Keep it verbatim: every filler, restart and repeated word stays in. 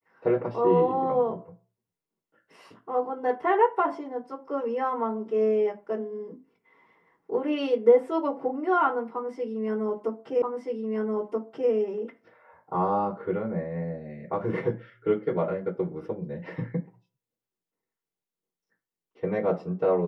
텔레파시 이런 어, 것도. 아, 근데 텔레파시는 조금 위험한 게 약간 우리 내 속을 공유하는 방식이면 어떻게. 아, 그러네. 아, 근데 그렇게 말하니까 또 무섭네. 걔네가 진짜로